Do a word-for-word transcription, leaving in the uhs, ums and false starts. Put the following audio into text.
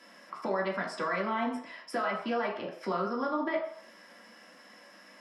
four different storylines. So I feel like it flows a little bit